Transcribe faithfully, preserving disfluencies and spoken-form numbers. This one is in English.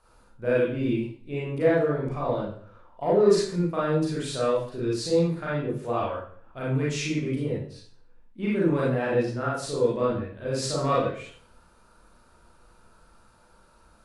that a bee, in gathering pollen, always confines herself to the same kind of flower on which she begins, even when that is not so abundant as some others.